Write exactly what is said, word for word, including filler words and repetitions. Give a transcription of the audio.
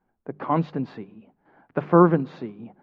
the constancy, the fervency,